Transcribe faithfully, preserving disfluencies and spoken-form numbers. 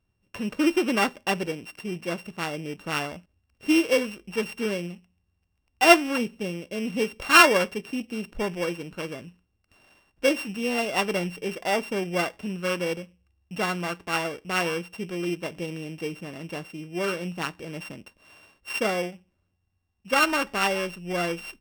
conclusive enough evidence to justify a new trial. He is just doing everything in his power to keep these poor boys in prison. This D N A evidence is also what converted John Mark Byers to believe that Damien, Jason, and Jesse were in fact innocent. So, John Mark Byers was